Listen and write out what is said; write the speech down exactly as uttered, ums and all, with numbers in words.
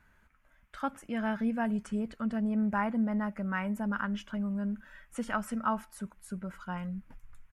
Trotz ihrer Rivalität unternehmen beide Männer gemeinsame Anstrengungen, sich aus dem Aufzug zu befreien.